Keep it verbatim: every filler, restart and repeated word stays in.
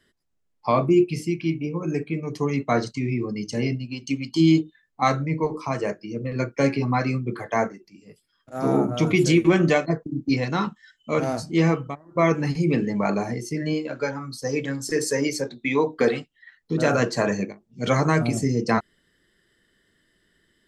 Hobby किसी की भी हो लेकिन वो थोड़ी पॉजिटिव ही होनी चाहिए। निगेटिविटी आदमी को खा जाती है, हमें लगता है कि हमारी उम्र घटा देती है। हाँ तो हाँ, क्योंकि सही। जीवन ज्यादा कीमती है ना, और हाँ यह बार बार नहीं मिलने वाला है, इसीलिए अगर हम सही ढंग से सही सदुपयोग करें तो ज्यादा हाँ अच्छा रहेगा। रहना हाँ। किसे है जान।